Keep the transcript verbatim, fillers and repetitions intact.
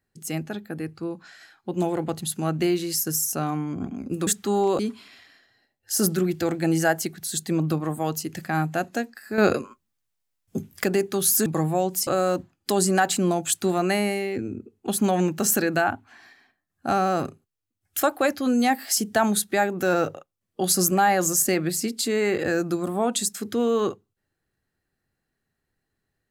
център, където отново работим с младежи, с ам, дощо и с другите организации, които също имат доброволци и така нататък, където с доброволци този начин на общуване е основната среда. Това, което някакси там успях да осъзная за себе си, че доброволчеството